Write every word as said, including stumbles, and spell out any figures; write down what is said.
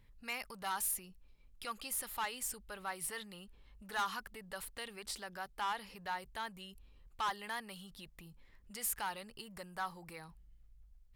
ਮੈਂ ਉਦਾਸ ਸੀ ਕਿਉਂਕਿ ਸਫ਼ਾਈ ਸੁਪਰਵਾਈਜ਼ਰ ਨੇ ਗ੍ਰਾਹਕ ਦੇ ਦਫ਼ਤਰ ਵਿੱਚ ਲਗਾਤਾਰ ਹਦਾਇਤਾਂ ਦੀ ਪਾਲਣਾ ਨਹੀਂ ਕੀਤੀ ਜਿਸ ਕਾਰਨ ਇਹ ਗੰਦਾ ਹੋ ਗਿਆ।